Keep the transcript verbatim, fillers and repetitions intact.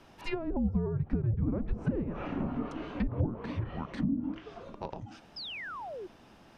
The eye holes are already cut into it, I'm just saying. It'd work, it'd work. Uh-oh.